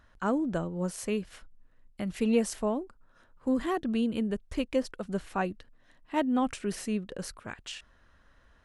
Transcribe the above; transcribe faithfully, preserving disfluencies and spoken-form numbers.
Aouda was safe, and Phileas Fogg, who had been in the thickest of the fight, had not received a scratch.